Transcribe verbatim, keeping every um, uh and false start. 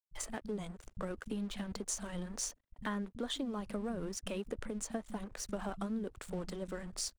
at length broke the enchanted silence, and, blushing like a rose, gave the prince her thanks for her unlooked-for deliverance.